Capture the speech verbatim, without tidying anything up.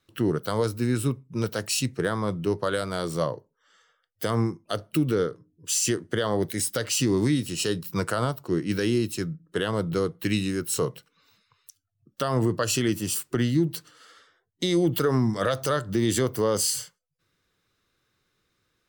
тура. Там вас довезут на такси прямо до Поляны Азал. Там оттуда все, прямо вот из такси вы выйдете, сядете на канатку и доедете прямо до три девятьсот. Там вы поселитесь в приют, и утром Ратрак довезет вас